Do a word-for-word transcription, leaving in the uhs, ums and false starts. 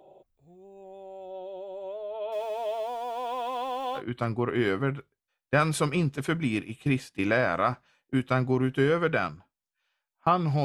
utan går över. Den som inte förblir i Kristi lära utan går utöver den, han har